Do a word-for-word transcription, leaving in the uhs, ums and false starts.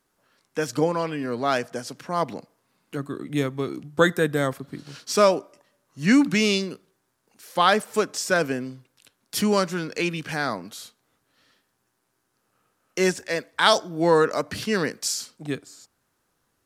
that's going on in your life that's a problem. Yeah, but break that down for people. So you being five foot seven, two hundred eighty pounds is an outward appearance. Yes.